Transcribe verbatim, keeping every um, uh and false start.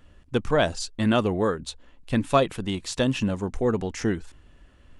The press, in other words, can fight for the extension of reportable truth.